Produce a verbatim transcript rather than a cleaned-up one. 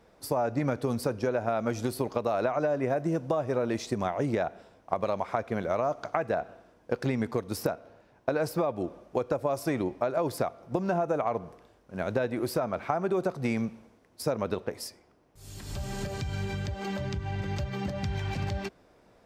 صادمة سجلها مجلس القضاء الأعلى لهذه الظاهرة الاجتماعية عبر محاكم العراق عدا إقليم كردستان. الأسباب والتفاصيل الأوسع ضمن هذا العرض، من إعداد أسامة الحامد وتقديم سرمد القيسي.